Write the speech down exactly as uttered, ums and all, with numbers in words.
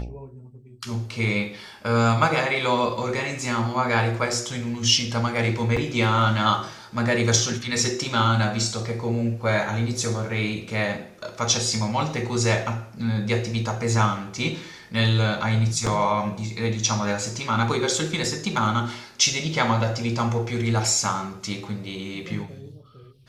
Ok, uh, magari lo organizziamo, magari questo in un'uscita magari pomeridiana, magari verso il fine settimana, visto che comunque all'inizio vorrei che facessimo molte cose a- eh, di attività pesanti nel- a inizio di- eh, diciamo della settimana, poi verso il fine settimana ci dedichiamo ad attività un po' più rilassanti, quindi più Ok, ok.